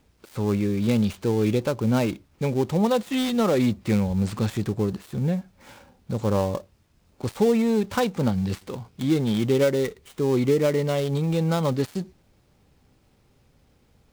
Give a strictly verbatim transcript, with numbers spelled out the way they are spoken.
そういう家に人を入れたくない。でもこう友達ならいいっていうのが難しいところですよね。だからこうそういうタイプなんですと。家に入れられ、人を入れられない人間なのですっ